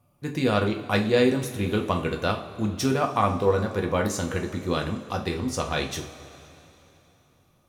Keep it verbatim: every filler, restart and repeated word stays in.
രണ്ടായിരത്തിയാറിൽ അയ്യായിരം സ്ത്രീകൾ പങ്കെടുത്ത ഉജ്ജ്വല ആന്ദോളന പരിപാടി സംഘടിപ്പിക്കുവാനും അദ്ദേഹം സഹായിച്ചു.